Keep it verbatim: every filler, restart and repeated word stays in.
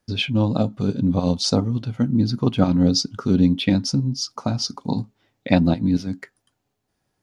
Compositional output involves several different musical genres including chansons, classical, and light music.